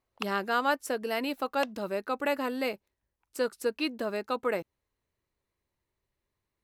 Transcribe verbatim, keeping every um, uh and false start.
ह्या गांवांत सगल्यांनी फकत धवे कपडे घाल्ले, चकचकीत धवे कपडे.